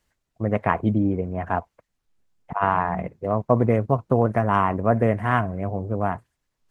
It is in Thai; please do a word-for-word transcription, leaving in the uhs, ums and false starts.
บรรยากาศที่ดีอะไรเงี้ยครับใช่เดี๋ยวก็ไปเดินพวกโซนตลาดหรือว่าเดินห้างอย่างเงี้ยผมคิดว่า